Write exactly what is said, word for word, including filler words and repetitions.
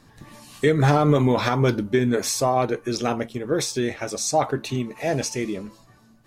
Imam Mohammed bin Saud Islamic University has a soccer team and a stadium.